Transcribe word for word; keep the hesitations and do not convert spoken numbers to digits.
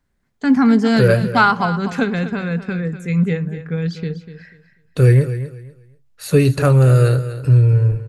但他们真的就是发好多特别特别特别经典的歌曲。对，所以他们嗯，